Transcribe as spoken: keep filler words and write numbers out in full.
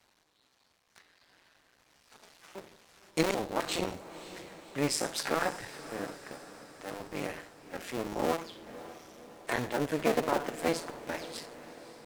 If you're watching, please subscribe. There will be a, a few more. And don't forget about the Facebook page.